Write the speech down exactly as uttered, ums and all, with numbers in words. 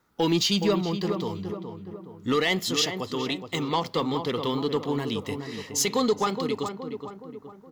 Omicidio a Monterotondo. Lorenzo Sciacquatori è morto a Monterotondo dopo una lite. Secondo quanto ricostruito